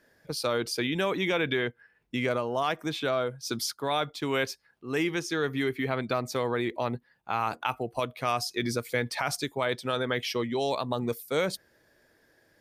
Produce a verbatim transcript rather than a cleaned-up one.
episode. So you know what you got to do. You got to like the show, subscribe to it, leave us a review if you haven't done so already on uh, Apple Podcasts. It is a fantastic way to not only make sure you're among the first